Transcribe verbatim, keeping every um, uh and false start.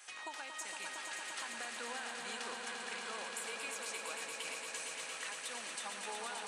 포괄적인 한반도와 미국 그리고 세계 소식과 함께 각종 정보와